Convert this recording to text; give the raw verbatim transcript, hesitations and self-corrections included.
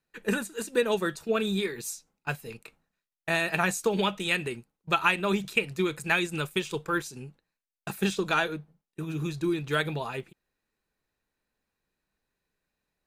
It's, it's been over twenty years, I think. And, and I still want the ending. But I know he can't do it because now he's an official person. Official guy who, who's doing Dragon Ball I P.